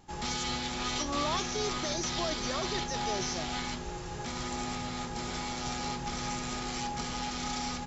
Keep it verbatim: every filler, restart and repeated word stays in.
Lucky Baseboard Yogurt Division.